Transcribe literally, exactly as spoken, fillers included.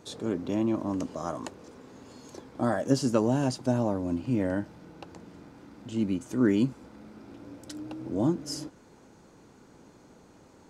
Let's go to Daniel on the bottom. Alright, this is the last Valor one here. G B three. Once.